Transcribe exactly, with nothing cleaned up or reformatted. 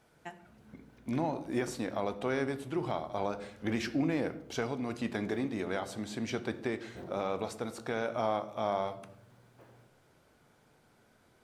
No jasně, ale to je věc druhá. Ale když Unie přehodnotí ten Green Deal, já si myslím, že teď ty uh, vlastenecké a, a